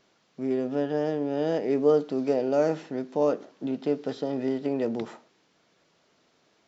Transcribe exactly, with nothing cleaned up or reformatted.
we able to get live report detailed person visiting the booth